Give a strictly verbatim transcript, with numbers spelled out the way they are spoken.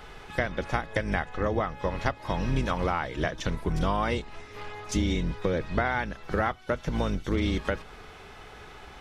การปะทะกันหนักระหว่างกองทัพของมินอองไลน์และชนกลุ่มน้อยจีนเปิดบ้านรับรัฐมนตรี